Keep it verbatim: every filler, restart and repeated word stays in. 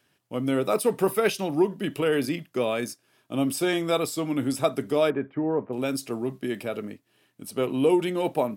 I'm there. That's what professional rugby players eat, guys. And I'm saying that as someone who's had the guided tour of the Leinster Rugby Academy. It's about loading up on